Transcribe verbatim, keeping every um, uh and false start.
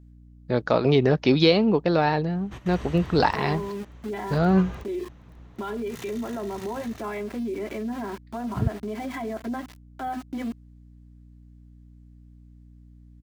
Rồi còn cái gì nữa, kiểu dáng của cái loa nó nó cũng lạ. Ừ, dạ. Đó. Thì bởi vậy kiểu mỗi lần mà bố em cho em cái gì đó em nói là bố em hỏi là như thấy hay không, em nói ờ, nhưng